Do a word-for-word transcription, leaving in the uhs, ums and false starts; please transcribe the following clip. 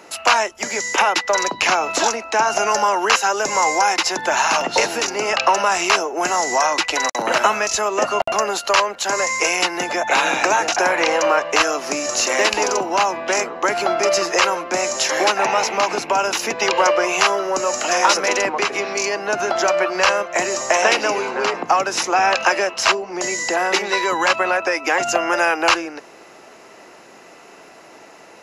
Spot, you get popped on the couch. twenty thousand on my wrist, I left my watch at the house. F and N on my hip when I'm walking around. I'm at your local corner store, I'm tryna air nigga out. Glock thirty in my L V jacket. That nigga walk back, breaking bitches and I'm back trapped. One of my smokers bought a fifty right, but he don't want no play. I made that bitch give me another drop it, now I'm at his ass. They know we with all the slide, I got too many dimes. These niggas rapping like they gangster, man, I know these niggas.